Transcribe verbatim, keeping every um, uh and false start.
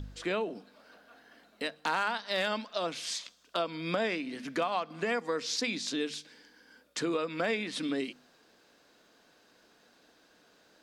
Go. I am amazed. God never ceases to amaze me.